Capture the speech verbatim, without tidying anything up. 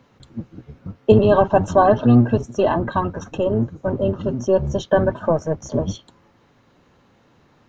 In ihrer Verzweiflung küsst sie ein krankes Kind und infiziert sich damit vorsätzlich.